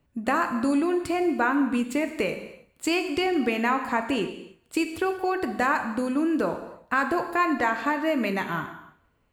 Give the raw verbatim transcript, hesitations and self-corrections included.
ᱫᱟᱜ ᱫᱩᱞᱩᱱ ᱴᱷᱮᱱ ᱵᱟᱝ ᱵᱤᱪᱟᱹᱨ ᱛᱮ ᱪᱮᱠ ᱰᱮᱢ ᱵᱮᱱᱟᱣ ᱠᱷᱟᱹᱛᱤᱨ ᱪᱤᱛᱨᱚᱠᱳᱴ ᱫᱟᱜ ᱫᱩᱞᱩᱱ ᱫᱚ ᱟᱫᱚᱜ ᱠᱟᱱ ᱰᱟᱦᱟᱨ ᱨᱮ ᱢᱮᱱᱟᱜᱼᱟ ᱾